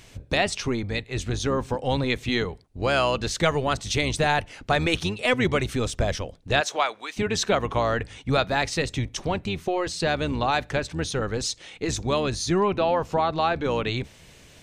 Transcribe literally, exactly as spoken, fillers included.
Best treatment is reserved for only a few. Well, Discover wants to change that by making everybody feel special. That's why with your Discover card, you have access to twenty-four seven live customer service, as well as zero dollar fraud liability,